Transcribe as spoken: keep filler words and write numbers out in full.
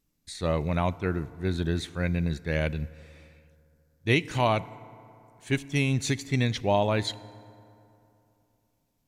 So I went out there to visit his friend and his dad, and they caught fifteen, sixteen inch walleyes,